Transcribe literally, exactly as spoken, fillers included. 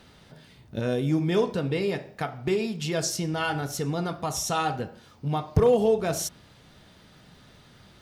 Uh, e o meu também, acabei de assinar na semana passada uma prorrogação